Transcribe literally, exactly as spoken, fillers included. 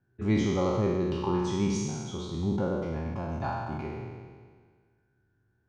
Preso dalla febbre del collezionista, sostenuta da finalità didattiche.